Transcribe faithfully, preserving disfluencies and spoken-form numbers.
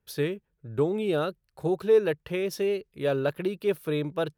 से डोंगियाँ खोखले लट्ठे से या लकड़ी के फ़्रेम पर